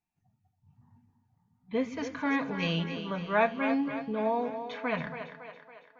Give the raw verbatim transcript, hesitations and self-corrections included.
This is currently the Reverend Noel Trenner.